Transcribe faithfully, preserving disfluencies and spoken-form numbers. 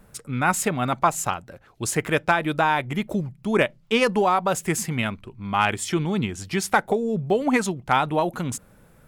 Na semana passada, o secretário da Agricultura e do Abastecimento, Márcio Nunes, destacou o bom resultado alcançado